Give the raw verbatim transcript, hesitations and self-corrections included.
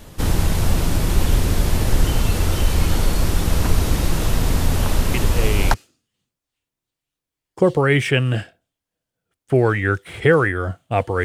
A corporation for your carrier operation.